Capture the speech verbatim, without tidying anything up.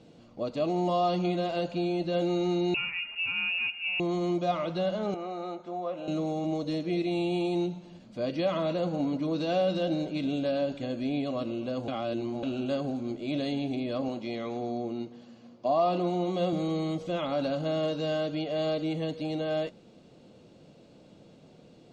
وتالله لأكيدن بعد أن تولوا مدبرين فجعلهم جذاذا إلا كبيرا لهم إليه يرجعون قالوا من فعل هذا بآلهتنا